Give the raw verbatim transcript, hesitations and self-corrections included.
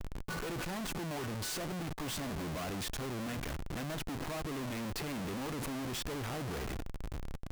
It accounts for more than seventy percent of your body's total makeup and must be properly maintained in order for you to stay hydrated.